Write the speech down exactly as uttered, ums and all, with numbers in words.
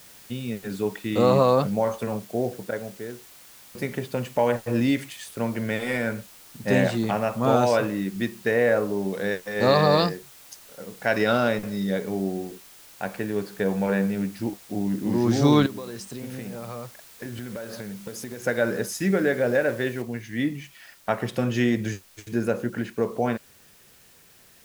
ou que uhum. mostram um corpo, pegam peso. Tem questão de powerlift, strongman, é, Anatoly, Bitelo, é, uhum. o Cariani, o, aquele outro que é o Moreninho, o, Ju, o, o, o Júlio Balestrini. Enfim, uhum. Júlio Balestrini. Eu sigo, essa galera, sigo ali a galera, vejo alguns vídeos, a questão de, dos desafios que eles propõem,